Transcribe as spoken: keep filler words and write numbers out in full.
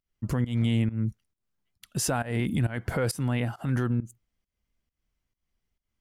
bringing in, say, you know, personally one hundred